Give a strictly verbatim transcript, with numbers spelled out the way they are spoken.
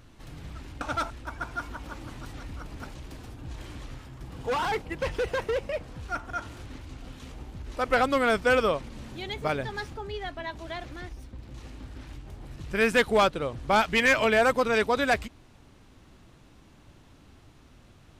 ¡Guay! ¡Quítate ahí! Está pegando con el cerdo. Yo necesito vale. más comida para curar más. tres de cuatro. Va, viene oleada cuatro de cuatro y la...